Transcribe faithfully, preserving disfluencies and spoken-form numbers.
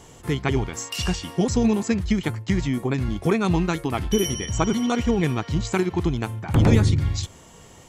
ていたようです。しかし放送後のせんきゅうひゃくきゅうじゅうごねんにこれが問題となり、テレビでサブリミナル表現が禁止されることになった犬屋敷。